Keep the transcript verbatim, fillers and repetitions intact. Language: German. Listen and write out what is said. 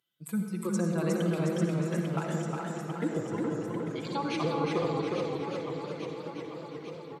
fünfzig Prozent Talent und fünfzig Prozent Leistung. Ich glaube schon.